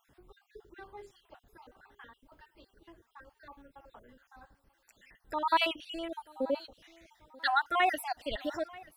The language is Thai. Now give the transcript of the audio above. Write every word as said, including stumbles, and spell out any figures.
ไม่ค่อยชินกับสั่งอาหารปกติที่เราทำตลอดนะคะก้อยพี่รู้แต่ว่าก้อยอยากสั่งผิดพี่เขา